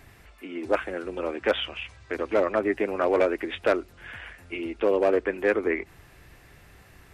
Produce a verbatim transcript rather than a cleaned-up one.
y bajen el número de casos. Pero claro, nadie tiene una bola de cristal y todo va a depender de